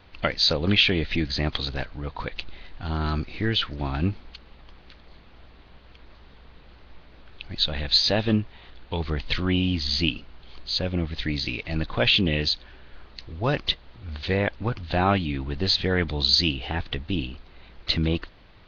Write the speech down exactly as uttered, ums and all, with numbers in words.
Alright, so let me show you a few examples of that real quick. Um, here's one. Alright, so I have seven over three z. seven over three z. And the question is, what, va what value would this variable z have to be to make